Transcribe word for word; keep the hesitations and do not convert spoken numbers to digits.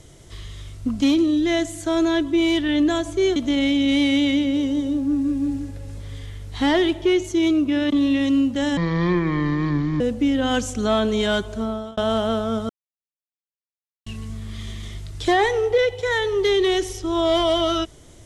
Dinle sana bir nasihat edeyim. Herkesin gönlünde bir arslan yatar. Kendi kendine sor.